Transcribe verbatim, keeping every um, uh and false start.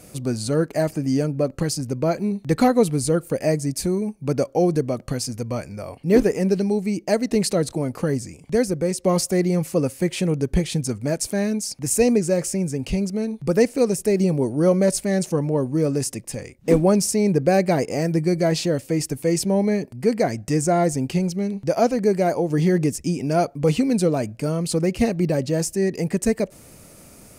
berserk after the young buck presses the button. Dakar goes berserk for Eggsy too, but the older buck presses the button though. Near the end of the movie, everything starts going crazy. There's a baseball stadium full of fictional depictions of Mets fans, the same exact scenes in Kingsman, but they fill the stadium with real Mets fans for a more realistic take. In one scene, the bad guy and the good guy share a face-to-face moment. Good guy Diz Eyes in Kingsman. The other good guy over here gets eaten up, but humans are like gum, so they can't be digested and could take up